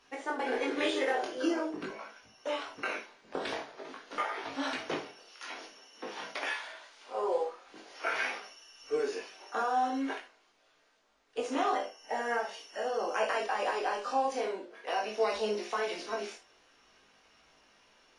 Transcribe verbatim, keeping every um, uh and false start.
Somebody with information about you. Oh. Who is it? Um, it's Mallet. Uh, oh, I, I, I, I called him uh, before I came to find you. He's probably